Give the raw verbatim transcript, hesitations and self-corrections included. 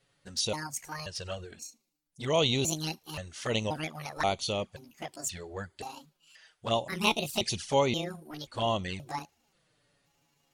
themselves, clients, and others. You're all using it and, and fretting over it when it locks up and cripples your work day. Well, I'm happy to fix it for you when you call me, but